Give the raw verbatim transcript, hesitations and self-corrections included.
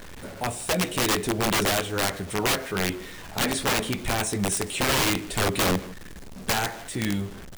authenticated to Windows Azure Active Directory. I just want to keep passing the security token back to